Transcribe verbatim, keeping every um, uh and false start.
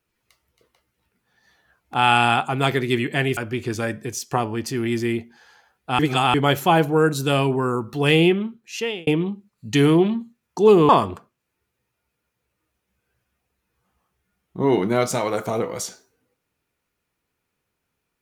Uh, I'm not going to give you any because I, it's probably too easy. Uh, my five words, though, were blame, shame, doom, gloom. Oh, now it's not what I thought it was.